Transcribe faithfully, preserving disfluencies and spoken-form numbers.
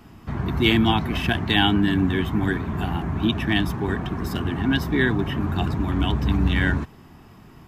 If the A M O C is shut down, then there's more uh, heat transport to the southern hemisphere, which can cause more melting there.